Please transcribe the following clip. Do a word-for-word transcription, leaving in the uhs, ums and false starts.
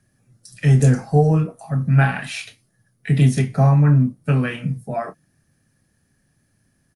Either whole or mashed, it is a common filling for